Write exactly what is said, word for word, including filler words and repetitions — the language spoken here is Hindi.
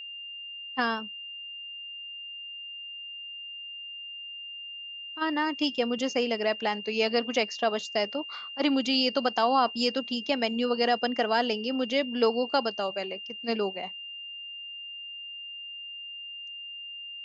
हाँ। हाँ ना, ठीक है, मुझे सही लग रहा है प्लान तो ये, अगर कुछ एक्स्ट्रा बचता है तो। अरे मुझे ये तो बताओ आप, ये तो ठीक है मेन्यू वगैरह अपन करवा लेंगे, मुझे लोगों का बताओ पहले, कितने लोग हैं।